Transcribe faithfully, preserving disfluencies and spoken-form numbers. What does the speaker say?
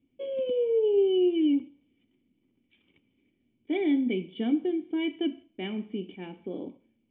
Whee! Then they jump inside the bouncy castle.